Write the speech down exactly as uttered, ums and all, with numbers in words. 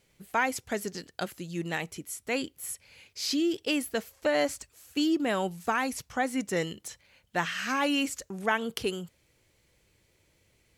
Vice President of the United States. She is the first female vice president, the highest ranking.